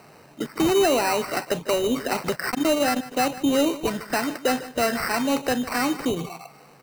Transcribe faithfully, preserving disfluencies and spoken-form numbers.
Materialized at the base of the Cumberland Plateau in southwestern Hamilton County.